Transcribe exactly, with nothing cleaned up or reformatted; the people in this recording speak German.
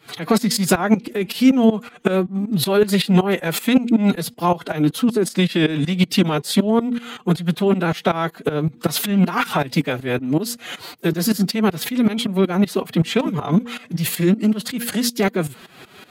Herr Kostic, Sie sagen, Kino äh, soll sich neu erfinden, es braucht eine zusätzliche Legitimation und Sie betonen da stark, äh, dass Film nachhaltiger werden muss. Äh, das ist ein Thema, das viele Menschen wohl gar nicht so auf dem Schirm haben. Die Filmindustrie frisst ja